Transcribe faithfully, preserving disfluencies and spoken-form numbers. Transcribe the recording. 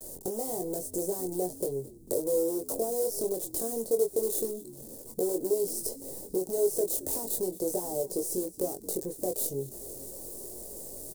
A man must design nothing that will require so much time to the finishing, or at least with no such passionate desire to see it brought to perfection.